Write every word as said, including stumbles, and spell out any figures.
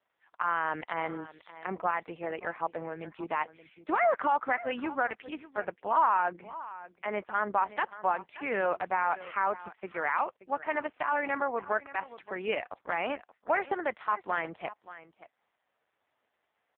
Um, and I'm glad to hear that you're helping women do that. Do I recall correctly, you wrote a piece for the blog, and it's on Bossed Up's blog too, about how to figure out what kind of a salary number would work best for you, right? What are some of the top line tips?